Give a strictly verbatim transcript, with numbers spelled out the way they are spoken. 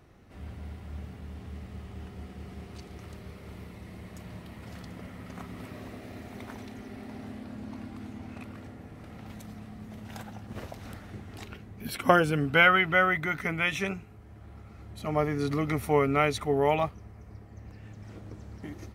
This car is in very, very good condition. Somebody that's looking for a nice Corolla.